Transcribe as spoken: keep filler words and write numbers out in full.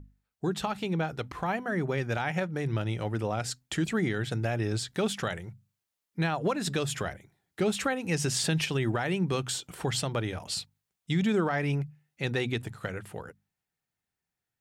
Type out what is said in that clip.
We're talking about the primary way that I have made money over the last two or three years, and that is ghostwriting. Now, what is ghostwriting? Ghostwriting is essentially writing books for somebody else. You do the writing, and they get the credit for it.